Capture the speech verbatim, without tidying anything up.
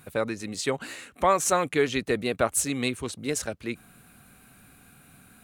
à faire des émissions pensant que j'étais bien parti, mais il faut bien se rappeler